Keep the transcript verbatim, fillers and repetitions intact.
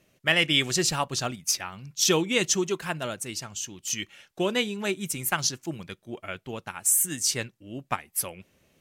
Melody， 我是十号捕手李强。九月初就看到了这一项数据，国内因为疫情丧失父母的孤儿多达四千五百宗。